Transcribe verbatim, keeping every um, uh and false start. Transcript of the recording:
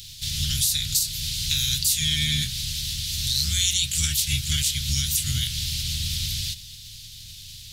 one oh six uh, to really gradually, gradually work through it.